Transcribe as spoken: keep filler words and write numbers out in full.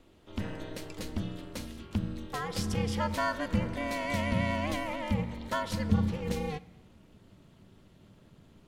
শতাব্দীতে আসবো ফিরে।